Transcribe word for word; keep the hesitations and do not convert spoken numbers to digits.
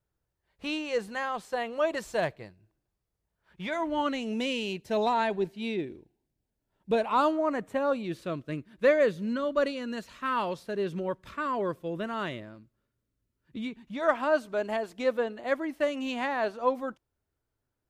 He is now saying, wait a second. You're wanting me to lie with you. But I want to tell you something. There is nobody in this house that is more powerful than I am. You, your husband has given everything he has over.